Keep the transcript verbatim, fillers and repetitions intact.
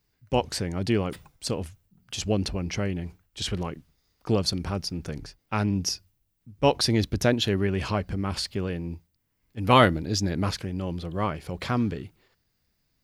boxing, I do like sort of just one-to-one training, just with like gloves and pads and things. And boxing is potentially a really hyper-masculine environment, isn't it? Masculine norms are rife, or can be.